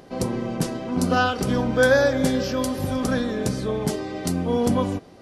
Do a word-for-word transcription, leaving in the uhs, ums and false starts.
Dar-te um beijo, um sorriso, uma